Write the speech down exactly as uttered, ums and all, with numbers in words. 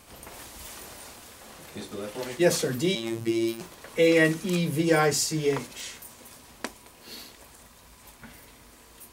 Can you spell that for me? Yes, sir. D U B A N E V I C H.